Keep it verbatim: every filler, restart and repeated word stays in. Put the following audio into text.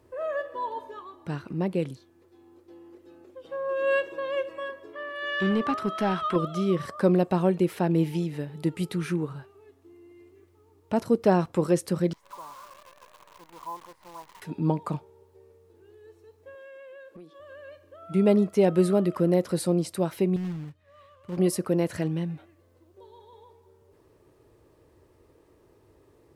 par Magali. Il n'est pas trop tard pour dire comme la parole des femmes est vive depuis toujours. Pas trop tard pour restaurer l'histoire et lui rendre son être manquant. Oui, l'humanité a besoin de connaître son histoire féminine pour mieux se connaître elle-même.